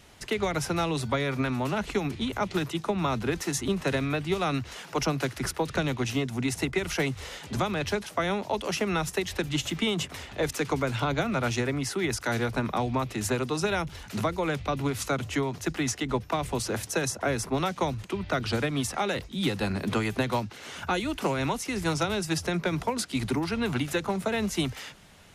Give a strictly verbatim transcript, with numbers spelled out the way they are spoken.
Arsenalu z Bayernem Monachium i Atletico Madryt z Interem Mediolan. Początek tych spotkań o godzinie dwudziestej pierwszej. Dwa mecze trwają od osiemnastej czterdzieści pięć. F C Kopenhaga na razie remisuje z Kairotem Almaty zero do zera. Dwa gole padły w starciu cypryjskiego Pafos F C z A S Monaco. Tu także remis, ale i jeden do jednego. A jutro emocje związane z występem polskich drużyn w Lidze Konferencji.